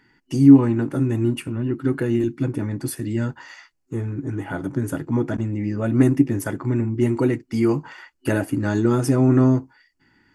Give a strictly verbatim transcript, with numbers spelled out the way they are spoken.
colectivo y no tan de nicho, ¿no? Yo creo que ahí el planteamiento sería en, en dejar de pensar como tan individualmente y pensar como en un bien colectivo que a la final lo hace a uno